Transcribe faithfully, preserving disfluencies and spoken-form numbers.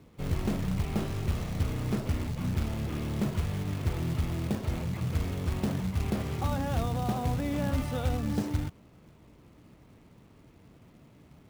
I have all the answers.